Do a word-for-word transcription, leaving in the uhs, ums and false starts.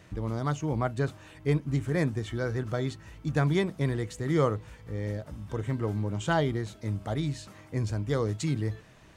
Bueno, además hubo marchas en diferentes ciudades del país y también en el exterior, eh, por ejemplo en Buenos Aires, en París, en Santiago de Chile.